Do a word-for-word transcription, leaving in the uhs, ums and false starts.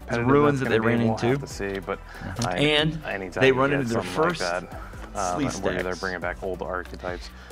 It's ruins that they ran into. We'll have to see, but mm-hmm. I, and they run into their first like that, um, sleeve where they're bringing back old archetypes.